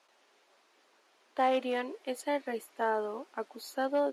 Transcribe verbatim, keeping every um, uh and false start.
Tyrion es arrestado, acusado